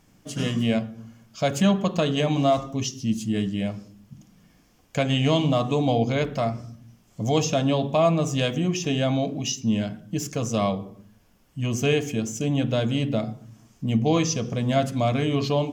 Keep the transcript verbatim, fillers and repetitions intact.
яе, хацеў патаемна адпусціць яе. Калі ён надумаў гэта, вось анёл пана з'явіўся яму ў сне і сказаў: «Юзэфе, сыне Давіда, не бойся прыняць Марыю жонку